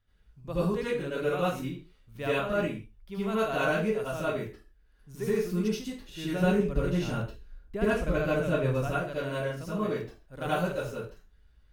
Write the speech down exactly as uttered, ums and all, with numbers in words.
बहुतेक नगरवासी व्यापारी किंवा कारागीर असावेत, जे सुनिश्चित शेजारील प्रदेशात त्याच प्रकारचा व्यवसाय करणाऱ्यांसमवेत राहत असत.